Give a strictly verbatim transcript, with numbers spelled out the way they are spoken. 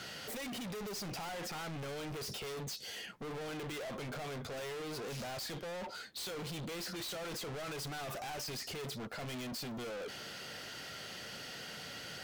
I think he did this entire time knowing his kids were going to be up-and-coming players in basketball, so he basically started to run his mouth as his kids were coming into the...